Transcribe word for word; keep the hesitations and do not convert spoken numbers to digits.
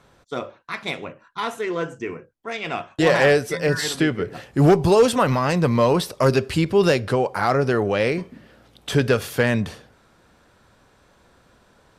So I can't wait. I say let's do it. Bring it on. Yeah, wow. it's it's stupid. What blows my mind the most are the people that go out of their way to defend